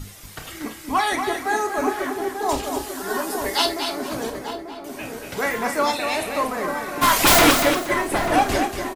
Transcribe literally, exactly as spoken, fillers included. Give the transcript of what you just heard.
Güey, qué pedo con este puto. Güey, no se vale esto, güey. ¿Qué no quieren sacar?